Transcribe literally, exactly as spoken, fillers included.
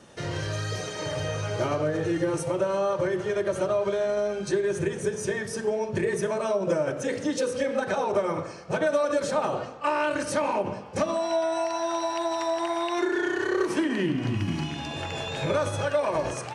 Дамы и господа, поединок остановлен через тридцать семь секунд третьего раунда. Техническим нокаутом победу одержал Артем Торфи. Красногорск.